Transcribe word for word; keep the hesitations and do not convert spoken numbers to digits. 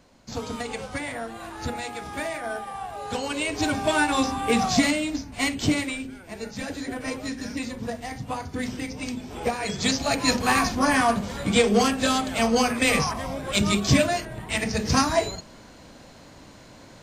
So to make it fair, to make it fair, going into the finals is James and Kenny, and the judges are going to make this decision for the Xbox three sixty. Guys, just like this last round, you get one dunk and one miss. If you kill it and it's a tie,